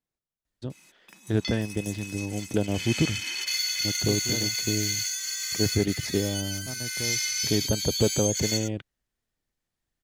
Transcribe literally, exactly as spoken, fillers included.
¿no? Eso también viene siendo un plan a futuro. No todo Sí, tiene claro. que referirse a La neta es, qué tanta plata va a tener.